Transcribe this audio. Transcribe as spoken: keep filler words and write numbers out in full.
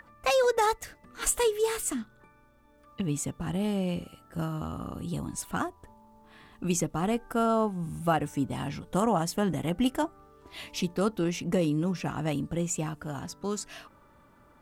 Te-ai udat, asta-i viața. Vi se pare că e un sfat? Vi se pare că v-ar fi de ajutor o astfel de replică? Și totuși Găinușa avea impresia că a spus: